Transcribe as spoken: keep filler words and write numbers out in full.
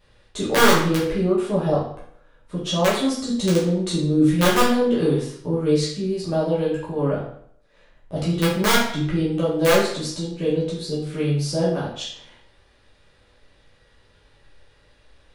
To all he appealed for help, for Charles was determined to move heaven and earth or rescue his mother and Cora. But he did not depend on those distant relatives and friends so much